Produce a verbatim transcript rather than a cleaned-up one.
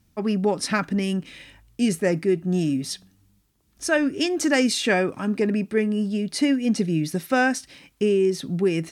Are we what's happening? Is there good news? So in today's show, I'm going to be bringing you two interviews. The first is with